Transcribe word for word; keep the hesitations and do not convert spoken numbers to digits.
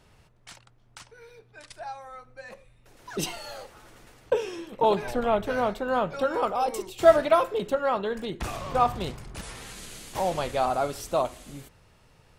The Tower of Bay. Oh, turn around, turn around, turn around, turn around. Oh, it's Trevor, get off me. Turn around, they're in B. Get off me. Oh my god, I was stuck. You